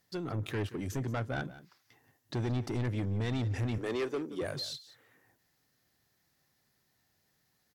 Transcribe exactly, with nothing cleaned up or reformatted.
I'm curious what you think about that. Do they need to interview many, many, many of them? Yes.